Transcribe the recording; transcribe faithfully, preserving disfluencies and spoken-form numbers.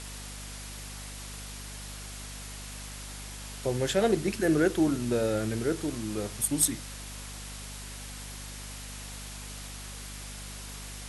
طب مش انا مديك نمرته ال- نمرته الخصوصي؟